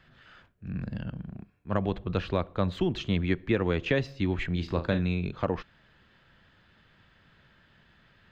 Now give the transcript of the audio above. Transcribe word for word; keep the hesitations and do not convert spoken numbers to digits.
работа подошла к концу, точнее ее первая часть, и в общем есть локальный хороший